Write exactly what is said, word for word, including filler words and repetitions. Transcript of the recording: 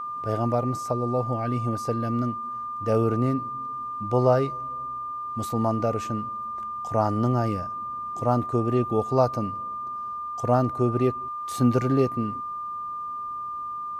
Пайғамбарымыз саллаллаху алейхи ва салламның дәуірінен бұлай мұсылмандар үшін Құранның айы, Құран көбірек оқылатын, Құран көбірек түсіндірілетін,